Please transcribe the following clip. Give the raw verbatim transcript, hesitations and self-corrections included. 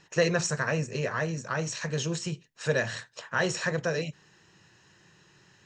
تلاقي نفسك عايز ايه؟ عايز عايز حاجه جوسي، فراخ. عايز حاجه بتاع ايه؟